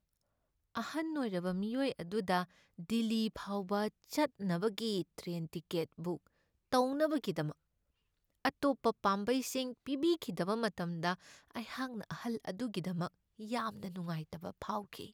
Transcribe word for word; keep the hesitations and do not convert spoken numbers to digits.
ꯑꯍꯟ ꯑꯣꯏꯔꯕ ꯃꯤꯑꯣꯏ ꯑꯗꯨꯗ ꯗꯤꯜꯂꯤ ꯐꯥꯎꯕ ꯆꯠꯅꯕꯒꯤ ꯇ꯭ꯔꯦꯟ ꯇꯤꯀꯦꯠ ꯕꯨꯛ ꯇꯧꯅꯕꯒꯤꯗꯃꯛ ꯑꯇꯣꯞꯄ ꯄꯥꯝꯕꯩꯁꯤꯡ ꯄꯤꯕꯤꯈꯤꯗꯕ ꯃꯇꯝꯗ ꯑꯩꯍꯥꯛꯅ ꯑꯍꯜ ꯑꯗꯨꯒꯤꯗꯃꯛ ꯌꯥꯝꯅ ꯅꯨꯡꯉꯥꯏꯇꯕ ꯐꯥꯎꯈꯤ ꯫